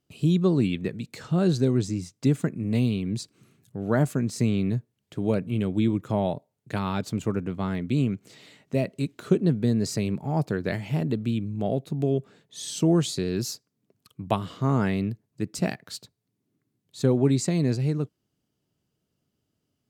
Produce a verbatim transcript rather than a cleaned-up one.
he believed that because there was these different names referencing to what, you know, we would call God, some sort of divine being, that it couldn't have been the same author. There had to be multiple sources behind the text. So what he's saying is, hey, look,